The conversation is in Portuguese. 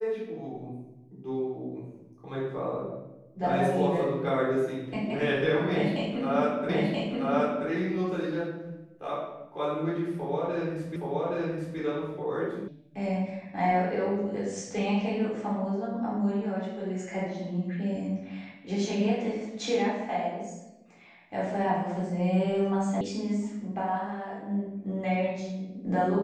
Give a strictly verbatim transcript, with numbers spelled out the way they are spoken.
É tipo do. Como é que fala? Da A resposta do Fazenda. card, assim. É, realmente. Tá três, tá três minutos ali já. Tá com a língua de fora, respirando forte. É, aí eu, eu, eu tenho aquele famoso am- amor e ódio pela escadinha, que já cheguei a ter, tirar férias. Eu falei, ah, vou fazer uma série fitness barra nerd da